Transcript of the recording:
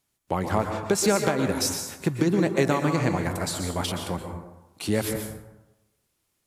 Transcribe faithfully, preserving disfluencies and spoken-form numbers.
با این حال بسیار بعید است که بدون ادامه حمایت از سوی واشنگتن، کیف